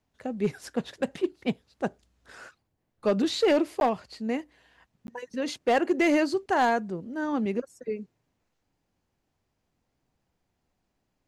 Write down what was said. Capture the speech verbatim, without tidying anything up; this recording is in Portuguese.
cabeça, que eu acho que da pimenta. Por causa do cheiro forte, né? Mas eu espero que dê resultado. Não, amiga, eu sei.